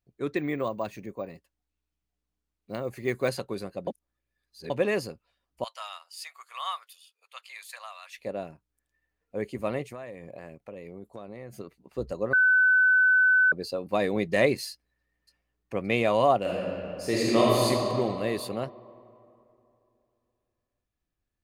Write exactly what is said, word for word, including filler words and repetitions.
eu termino abaixo de quarenta. Né? Eu fiquei com essa coisa na cabeça. Bom, beleza, falta cinco quilômetros, eu tô aqui, sei lá, acho que era é o equivalente, vai, é, peraí, um e quarenta, puta, agora não... vai, um e dez, para meia hora, seis quilômetros, cinco por um, não é isso, né?